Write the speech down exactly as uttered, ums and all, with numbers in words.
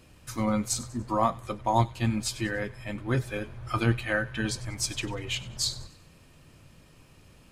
Influence brought the Balkan spirit and with it, other characters and situations.